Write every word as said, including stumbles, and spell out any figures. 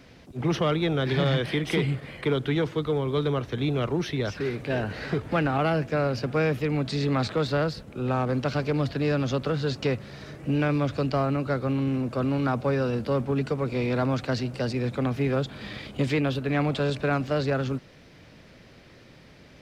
Incluso alguien ha llegado a decir que, sí. que lo tuyo fue como el gol de Marcelino a Rusia. Sí, claro. Bueno, ahora claro, se puede decir muchísimas cosas. La ventaja que hemos tenido nosotros es que no hemos contado nunca con un, con un apoyo de todo el público porque éramos casi, casi desconocidos. Y en fin, no se tenía muchas esperanzas y ahora resulta...